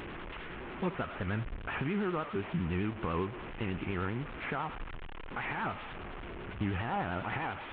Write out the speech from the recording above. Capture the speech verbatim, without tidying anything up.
What's up, Timon? Have you heard about this new boat engineering shop? I have. You have? I have.